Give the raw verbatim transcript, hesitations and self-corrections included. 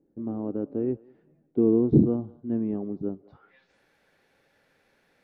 مهارت‌های درست را نمی‌آموزند.